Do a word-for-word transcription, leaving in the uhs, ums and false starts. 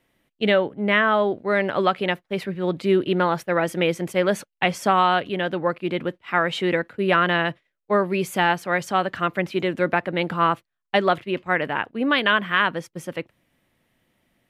you know, now we're in a lucky enough place where people do email us their resumes and say, listen, I saw, you know, the work you did with Parachute or Kuyana or Recess, or I saw the conference you did with Rebecca Minkoff. I'd love to be a part of that. We might not have a specific